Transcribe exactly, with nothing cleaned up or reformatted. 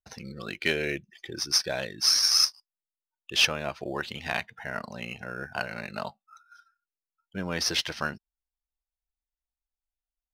nothing really good because this guy is just showing off a working hack apparently, or I don't really know. Anyway, such different